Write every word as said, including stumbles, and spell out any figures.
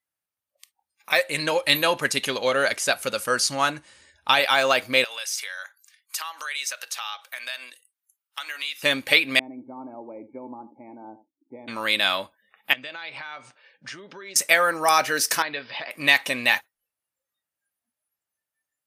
I in no in no particular order except for the first one. I, I like made a list here. Tom Brady's at the top, and then underneath him, Peyton Manning, John Elway, Joe Montana, Dan Marino. And then I have Drew Brees, Aaron Rodgers kind of neck and neck.